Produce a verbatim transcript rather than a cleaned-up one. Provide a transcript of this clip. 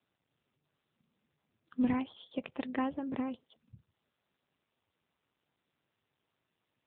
мразь, сектор газа, мразь.